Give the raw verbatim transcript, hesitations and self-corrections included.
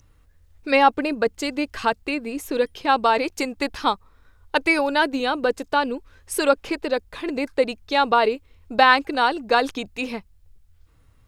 ਮੈਂ ਆਪਣੇ ਬੱਚੇ ਦੇ ਖਾਤੇ ਦੀ ਸੁਰੱਖਿਆ ਬਾਰੇ ਚਿੰਤਤ ਹਾਂ ਅਤੇ ਉਨ੍ਹਾਂ ਦੀਆਂ ਬੱਚਤਾਂ ਨੂੰ ਸੁਰੱਖਿਅਤ ਰੱਖਣ ਦੇ ਤਰੀਕਿਆਂ ਬਾਰੇ ਬੈਂਕ ਨਾਲ ਗੱਲ ਕੀਤੀ ਹੈ।